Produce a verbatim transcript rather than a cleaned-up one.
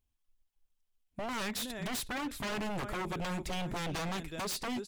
Next, despite fighting the COVID nineteen pandemic, the state